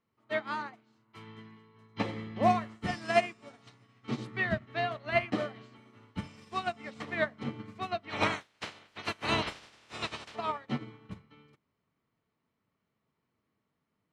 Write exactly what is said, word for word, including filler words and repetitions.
their eyes. Lord, send laborers, Spirit-filled laborers, full of your Spirit, full of your word, full of authority.